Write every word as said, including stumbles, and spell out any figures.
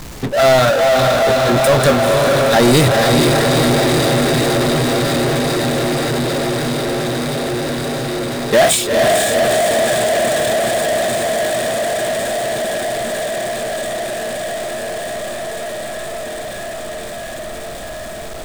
الكوكب هيهدى. ياش